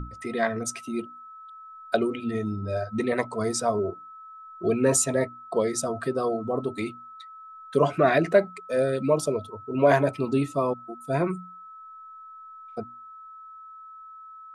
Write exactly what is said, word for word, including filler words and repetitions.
كتير يعني ناس كتير قالوا لي ال- الدنيا هناك كويسة و... والناس هناك كويسة وكده، وبرضك إيه تروح مع عيلتك آه، مرسى مطروح، والمياه هناك نظيفة وفاهم.